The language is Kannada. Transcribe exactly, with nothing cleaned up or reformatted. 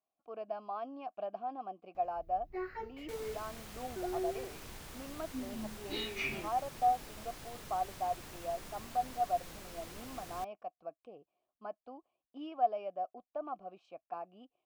ಪುರದ ಮಾನ್ಯ ಪ್ರಧಾನಮಂತ್ರಿಗಳಾದ ಲೀ ಸಿಯಾನ್ ಲೂಂಗ್ ಅವರೇ ನಿಮ್ಮ ಸ್ನೇಹಕ್ಕೆ ಭಾರತ ಸಿಂಗಪೂರ್ ಪಾಲುದಾರಿಕೆಯ ಸಂಬಂಧ ವರ್ಧನೆಯ ನಿಮ್ಮ ನಾಯಕತ್ವಕ್ಕೆ ಮತ್ತು ಈ ವಲಯದ ಉತ್ತಮ ಭವಿಷ್ಯಕ್ಕಾಗಿ